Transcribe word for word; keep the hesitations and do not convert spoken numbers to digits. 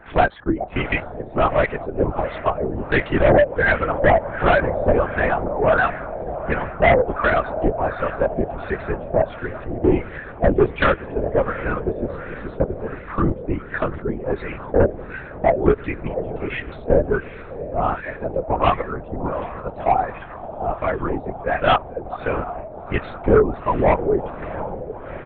flat screen T V. It's not like it's an impulse buy where you think, you know what, they're having a Black Friday sale day, I'm going to run out, you know, follow the crowds and get myself that fifty-six inch flat screen T V and just charge it to the government. Now, this is, this is something that improves the country as a whole, by lifting the education standard uh, and the barometer, if you will, the tide, uh, by raising that up. And so it goes a long way to